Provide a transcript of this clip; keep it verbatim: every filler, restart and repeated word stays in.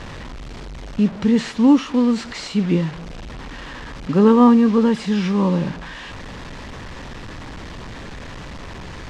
и прислушивалась к себе. Голова у нее была тяжелая.